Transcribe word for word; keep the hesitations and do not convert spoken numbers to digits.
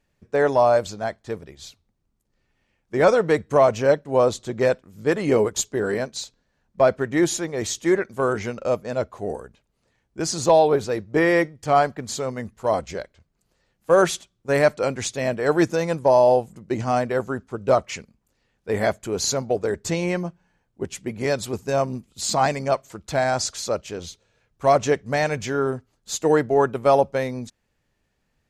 their lives and activities. The other big project was to get video experience by producing a student version of In Accord. This is always a big, time-consuming project. First, they have to understand everything involved behind every production. They have to assemble their team, which begins with them signing up for tasks such as project manager, storyboard developing.